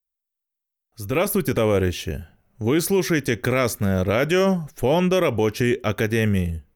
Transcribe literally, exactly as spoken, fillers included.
Здравствуйте, товарищи! Вы слушаете Красное радио Фонда Рабочей Академии.